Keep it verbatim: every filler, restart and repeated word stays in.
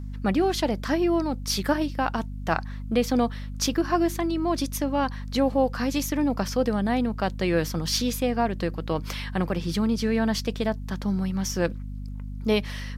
まあ、両者で対応の違いがあった。でそのちぐはぐさにも実は情報を開示するのかそうではないのかというその恣意性があるということ、あのこれ非常に重要な指摘だったと思います。で